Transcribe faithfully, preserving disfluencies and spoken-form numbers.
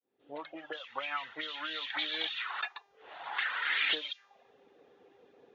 We'll give that brown here real good.